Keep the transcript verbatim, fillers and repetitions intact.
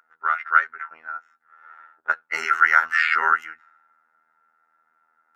brushed right between us. But Avery, I'm sure you...